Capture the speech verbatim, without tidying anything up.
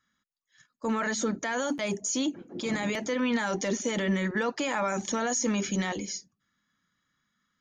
Como resultado, Daichi, quien había terminado tercero en el bloque, avanzó a las semifinales.